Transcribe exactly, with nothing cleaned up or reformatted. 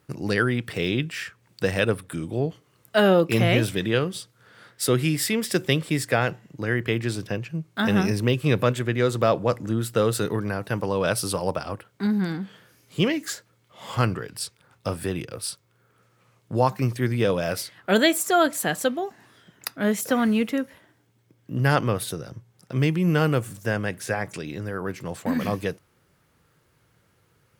Larry Page, the head of Google, okay. in his videos. So he seems to think he's got Larry Page's attention, uh-huh. and is making a bunch of videos about what Lose Those or Now Temple O S is all about. Mm-hmm. He makes hundreds of videos walking through the O S. Are they still accessible? Are they still on YouTube? Not most of them. Maybe none of them exactly in their original format. I'll get